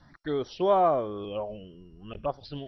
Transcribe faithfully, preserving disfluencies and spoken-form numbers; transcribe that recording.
que soit, euh, alors on n'a pas forcément